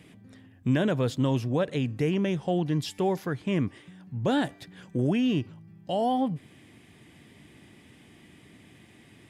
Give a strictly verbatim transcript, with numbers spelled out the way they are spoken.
None of us knows what a day may hold in store for him, but we all